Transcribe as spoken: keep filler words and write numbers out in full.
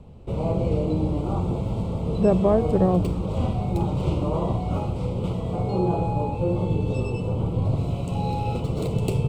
Добавь раб.